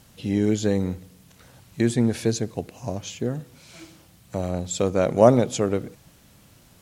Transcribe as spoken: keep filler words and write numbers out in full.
using using the physical posture uh, so that, one, it sort of